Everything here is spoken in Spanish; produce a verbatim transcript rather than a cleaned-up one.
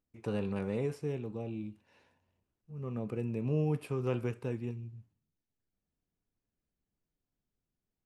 del nueve ese, lo cual uno no aprende mucho, tal vez está bien.